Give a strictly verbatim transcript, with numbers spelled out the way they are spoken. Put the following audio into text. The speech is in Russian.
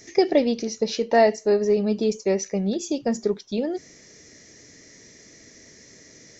Российское правительство считает свое взаимодействие с Комиссией конструктивным